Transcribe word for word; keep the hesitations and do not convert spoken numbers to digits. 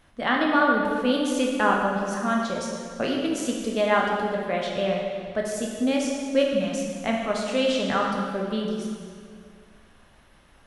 The animal would fain sit up on his haunches or even seek to get out into the fresh air, but sickness, weakness, and prostration often forbid this.